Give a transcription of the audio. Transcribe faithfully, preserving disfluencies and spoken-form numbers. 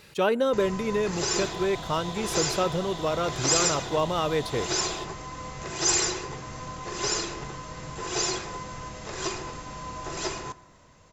China બેન્ડીને મુખ્યત્વે ખાનગી સંસાધનો દ્વારા ધિરાણ આપવામાં આવે છે.